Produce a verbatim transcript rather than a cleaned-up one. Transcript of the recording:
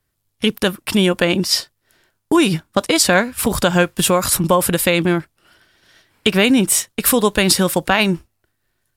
riep de knie opeens. Oei, wat is er? Vroeg de heup bezorgd van boven de femur. Ik weet niet, ik voelde opeens heel veel pijn.